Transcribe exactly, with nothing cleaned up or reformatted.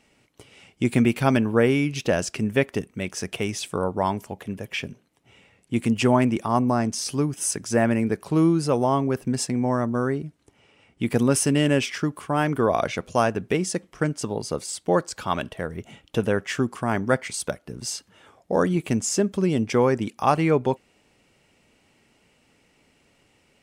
You can become enraged as Convictit makes a case for a wrongful conviction. You can join the online sleuths examining the clues along with Missing Maura Murray. You can listen in as True Crime Garage apply the basic principles of sports commentary to their true crime retrospectives. Or you can simply enjoy the audiobook